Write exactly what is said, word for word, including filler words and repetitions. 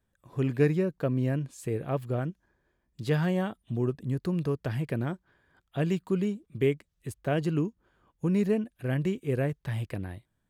ᱦᱩᱞᱜᱟᱹᱨᱤᱭᱟᱹ ᱠᱟᱹᱢᱤᱭᱟᱱ ᱥᱮᱨ ᱟᱯᱷᱜᱟᱱ, ᱡᱟᱦᱟᱸᱭᱟᱜ ᱢᱩᱲᱩᱫ ᱧᱩᱛᱩᱢ ᱫᱚ ᱛᱟᱦᱮᱸ ᱠᱟᱱᱟ ᱟᱞᱤ ᱠᱩᱞᱤ ᱵᱮᱜ ᱤᱥᱛᱟᱡᱚᱞᱩ, ᱩᱱᱤᱨᱮᱱ ᱨᱟᱸᱰᱤ ᱮᱨᱟᱭ ᱛᱟᱦᱮᱸ ᱠᱟᱱᱟᱭ ᱾